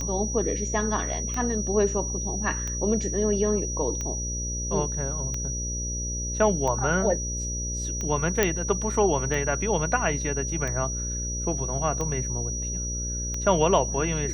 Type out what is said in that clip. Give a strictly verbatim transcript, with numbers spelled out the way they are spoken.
东或者是香港人，他们不会说普通话，我们只能用英语沟通。OK OK， 像我们、啊、我, 我们这一代都不说，我们这一代比我们大一些的，基本上说普通话都没什么问题了。像我老婆因为